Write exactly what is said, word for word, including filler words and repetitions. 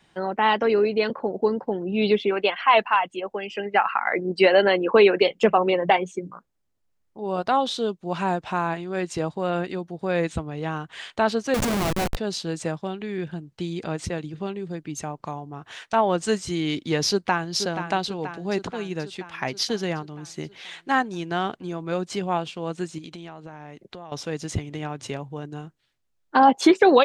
然后大家都有一点恐婚恐育，就是有点害怕结婚生小孩，你觉得呢？你会有点这方面的担心吗？我倒是不害怕，因为结婚又不会怎么样。但是最近好像确实结婚率很低，而且离婚率会比较高嘛。但我自己也是单身，但是我不会特意的去排斥这样东西。那你呢？你有没有计划说自己一定要在多少岁之前一定要结婚呢？啊，其实我